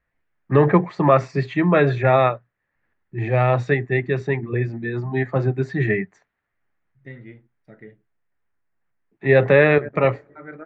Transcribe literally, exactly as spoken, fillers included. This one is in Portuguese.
Não que eu costumasse assistir, mas já já aceitei que ia ser inglês mesmo e fazer desse jeito. Entendi, saquei. E até para